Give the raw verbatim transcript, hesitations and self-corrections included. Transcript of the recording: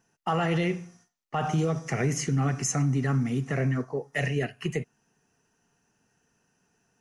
Hala ere, patioak tradizionalak izan dira Mediterraneoko herri arkitektonikoen oinarri.